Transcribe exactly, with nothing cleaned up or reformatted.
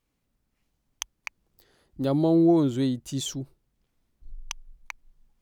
Nya mangwo nzwei tisu.